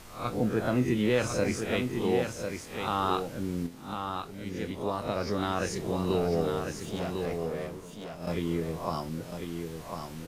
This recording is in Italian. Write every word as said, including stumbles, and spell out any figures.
completamente diversa rispetto a come è abituata a ragionare secondo Fiat e Pound.